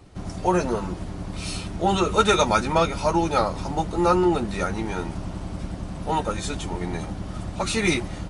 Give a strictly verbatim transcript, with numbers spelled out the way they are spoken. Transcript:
올해는 오늘 어제가 마지막에 하루 그냥 한번 끝났는 건지 아니면 오늘까지 있을지 모르겠네요. 확실히